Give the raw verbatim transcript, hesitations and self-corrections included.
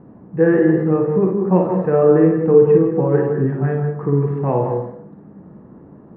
There is a food court selling Teochew Porridge behind Cruz's house.